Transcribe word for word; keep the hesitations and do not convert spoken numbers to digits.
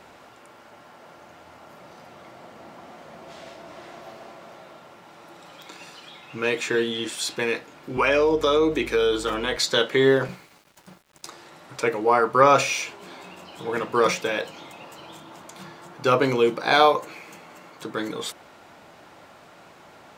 Make sure you spin it well though, because our next step here, we'll take a wire brush and we're going to brush that dubbing loop out to bring those